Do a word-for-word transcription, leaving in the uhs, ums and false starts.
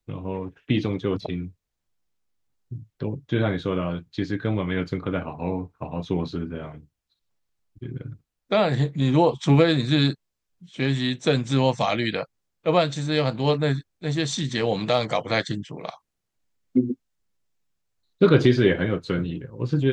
然后避重就轻，都就像你说的啊其实根本没有政客在好好好好做事这样，觉得当然你，你如果除非你是学习政治或法律的，要不然其实有很多那那些细节我们当然搞不太清楚啦。这个其实也很有争议的。我是觉